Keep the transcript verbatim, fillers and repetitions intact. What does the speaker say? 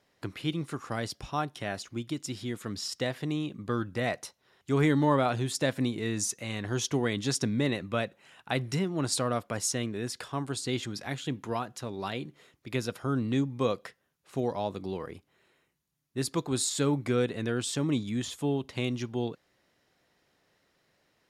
Competing for Christ podcast, we get to hear from Stephanie Burdette. You'll hear more about who Stephanie is and her story in just a minute, but I did want to start off by saying that this conversation was actually brought to light because of her new book, For All the Glory. This book was so good, and there are so many useful, tangible